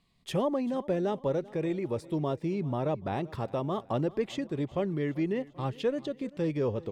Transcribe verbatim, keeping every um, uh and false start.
છ મહિના પહેલાં પરત કરેલી વસ્તુમાંથી મારા બેંક ખાતામાં અનપેક્ષિત રિફંડ મેળવીને આશ્ચર્યચકિત થઈ ગયો હતો.